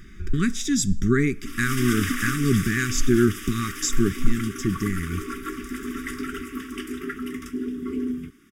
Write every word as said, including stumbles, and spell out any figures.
Let's just break our alabaster box for him today.